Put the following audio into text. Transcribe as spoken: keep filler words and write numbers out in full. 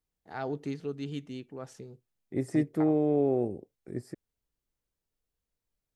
Ah, o título de ridículo, assim, E se e tal. tu. E se